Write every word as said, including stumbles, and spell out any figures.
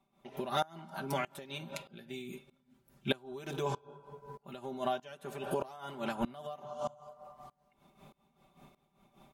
القرآن المعتني الذي له ورده وله مراجعته في القرآن وله النظر